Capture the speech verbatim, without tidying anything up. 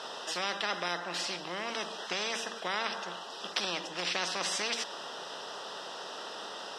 Você vai acabar com segunda, terça, quarta e quinta. Deixar só sexta.